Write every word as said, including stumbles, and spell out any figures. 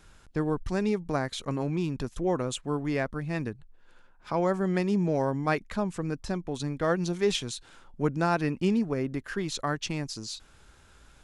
There were plenty of blacks on Omin to thwart us were we apprehended. However many more might come from the temples and gardens of Ishis would not in any way decrease our chances.